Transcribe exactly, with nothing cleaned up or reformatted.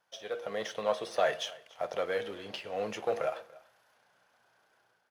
diretamente no nosso site, através do link Onde Comprar.